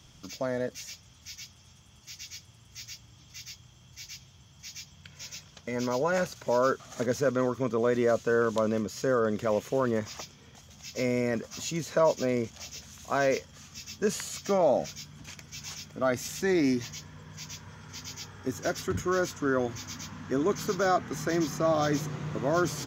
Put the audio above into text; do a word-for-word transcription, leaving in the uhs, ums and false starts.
the planets. And my last part, like I said, I've been working with a lady out there by the name of Sarah in California, and she's helped me. I this skull that I see is extraterrestrial. It looks about the same size of our skull.